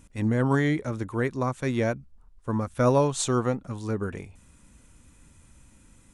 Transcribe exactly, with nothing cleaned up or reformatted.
in memory of the great Lafayette, from a fellow servant of liberty.